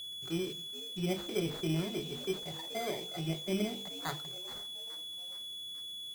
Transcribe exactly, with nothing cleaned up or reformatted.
The yesterday community is ahead of the imminent attack.